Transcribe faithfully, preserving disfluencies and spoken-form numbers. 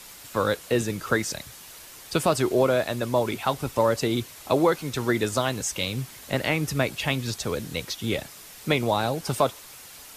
for it is increasing. Tufatu Order and the Māori Health Authority are working to redesign the scheme and aim to make changes to it next year. Meanwhile, Tufatu